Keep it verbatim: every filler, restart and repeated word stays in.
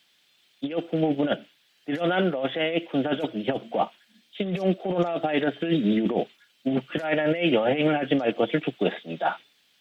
이어 국무부는 늘어난 러시아의 군사적 위협과 신종 코로나 바이러스를 이유로 우크라이나 내 여행을 하지 말 것을 촉구했습니다.